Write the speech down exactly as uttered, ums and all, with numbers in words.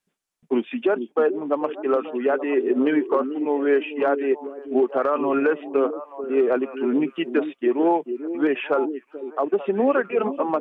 پروسیجر باید موږ مخکې لاړ شو، یا د نوي کارتونو ویش، یا د ووټرانو لیست، د الکترونیکي تذکرو ویشل او داسې نور ډېر